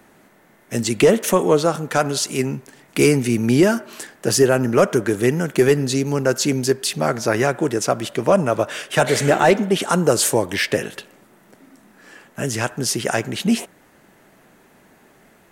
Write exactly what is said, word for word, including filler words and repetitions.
Wenn Sie Geld verursachen, kann es Ihnen gehen wie mir, dass Sie dann im Lotto gewinnen und gewinnen siebenhundertsiebenundsiebzig Mark und sagen, ja gut, jetzt habe ich gewonnen, aber ich hatte es mir eigentlich anders vorgestellt. Nein, Sie hatten es sich eigentlich nicht